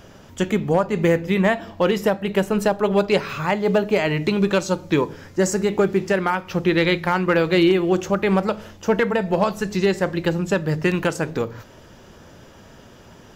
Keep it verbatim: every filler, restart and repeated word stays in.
जो कि बहुत ही बेहतरीन है। और इस एप्लीकेशन से आप लोग बहुत ही हाई लेवल की एडिटिंग भी कर सकते हो, जैसे कि कोई पिक्चर में आँख छोटी रह गई, कान बड़े हो गए, ये वो छोटे मतलब छोटे बड़े बहुत से चीज़ें इस एप्लीकेशन से बेहतरीन कर सकते हो।